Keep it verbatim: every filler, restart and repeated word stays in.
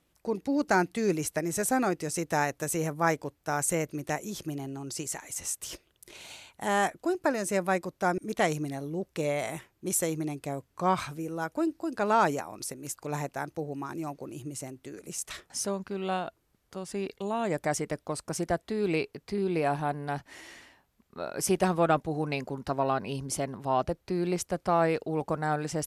Kun puhutaan tyylistä, niin sä sanoit jo sitä, että siihen vaikuttaa se, että mitä ihminen on sisäisesti. Ää, kuinka paljon siihen vaikuttaa, mitä ihminen lukee, missä ihminen käy kahvilla? Kuinka, kuinka laaja on se, mistä kun lähdetään puhumaan jonkun ihmisen tyylistä? Se on kyllä tosi laaja käsite, koska sitä tyyli, tyyliähän... Siitähän voidaan puhua niin kuin tavallaan ihmisen vaatetyylistä tai ulkonäöllisestä